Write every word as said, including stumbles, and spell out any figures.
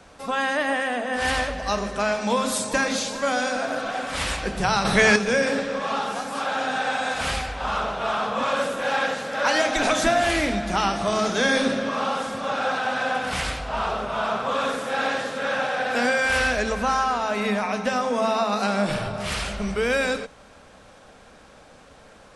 أرقى مستشفى تاخذ الوصفة، أرقى مستشفى عليك الحسين تاخذ الوصفة، أرقى مستشفى الضايع دواءه